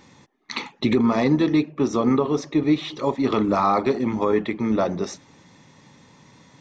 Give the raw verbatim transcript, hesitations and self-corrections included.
Die Gemeinde legt besonderes Gewicht auf ihre Lage im heutigen Landesteil